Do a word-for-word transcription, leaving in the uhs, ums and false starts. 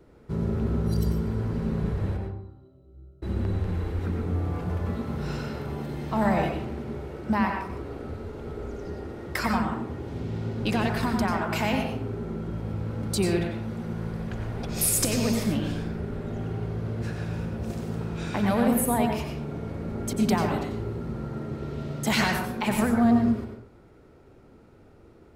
All right, Mac, come on. You gotta calm down, okay? Dude, stay with me. I know what it's like to be doubted, to have everyone